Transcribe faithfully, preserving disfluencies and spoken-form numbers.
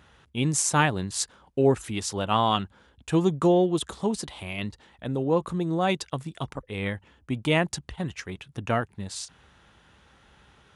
In silence, Orpheus led on, till the goal was close at hand and the welcoming light of the upper air began to penetrate the darkness.